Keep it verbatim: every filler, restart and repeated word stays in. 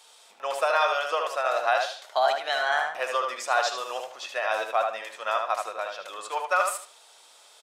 نهصد و نود و نه هزار و نهصد و نود و هشت پاک به من. هزار و دویست و هشتاد و نه کوچکترین عدد فقط نمیتونم. هفتصد و پنج درست گفتم.